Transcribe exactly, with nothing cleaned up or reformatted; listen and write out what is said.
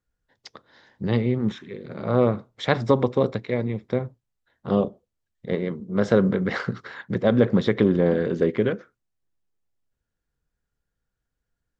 إن هي إيه مش آه مش عارف تضبط وقتك يعني وبتاع. اه يعني مثلا ب... ب- بتقابلك مشاكل آه، زي كده.